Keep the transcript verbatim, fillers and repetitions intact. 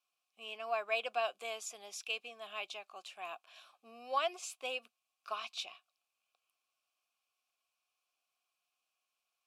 You know, I write about this in Escaping the Hijackal Trap. Once they've got you,